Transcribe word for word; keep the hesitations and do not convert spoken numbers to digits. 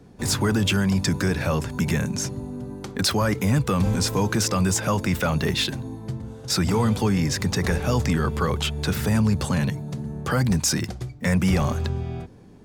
It's where the journey to good health begins. It's why Anthem is focused on this healthy foundation, so your employees can take a healthier approach to family planning, pregnancy, and beyond.